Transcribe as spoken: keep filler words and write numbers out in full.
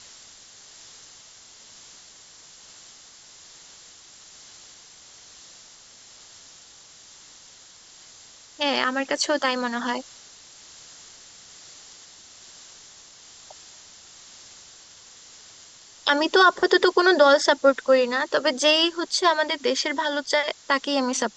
হ্যাঁ, আমার কাছেও তাই মনে হয়। আমি তো আপাতত কোনো দল সাপোর্ট করি না, তবে যেই হচ্ছে আমাদের দেশের ভালো চায় তাকেই আমি সাপোর্ট